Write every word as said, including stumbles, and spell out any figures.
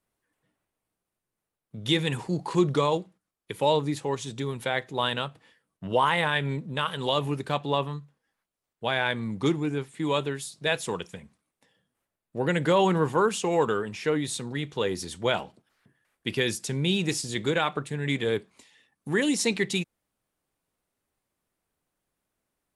given who could go, if all of these horses do in fact line up, why I'm not in love with a couple of them, why I'm good with a few others, that sort of thing. We're going to go in reverse order and show you some replays as well, because to me, this is a good opportunity to really sink your teeth